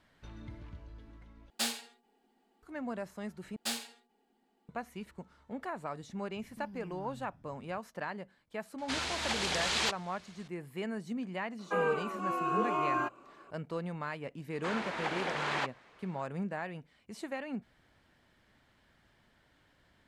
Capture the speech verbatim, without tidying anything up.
Comemorações do fim do Pacífico, um casal de timorenses apelou ao Japão e à Austrália que assumam responsabilidade pela morte de dezenas de milhares de timorenses na Segunda Guerra. Antônio Maia e Verônica Pereira Maia, que moram em Darwin, estiveram em